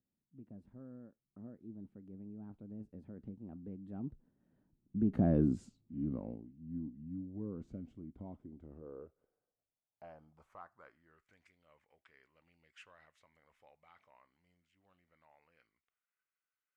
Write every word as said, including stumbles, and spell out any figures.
because her her even forgiving you after this is her taking a big jump. Because, you know, you you were essentially talking to her, and the fact that you're thinking of, okay, let me make sure I have something to fall back on, means you weren't even all in.